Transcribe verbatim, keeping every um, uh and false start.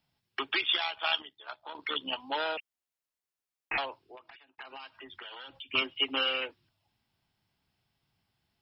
dubbii siyaasaa miti rakkoon keenya immoo waggaa shantabaattis gahooti keessinee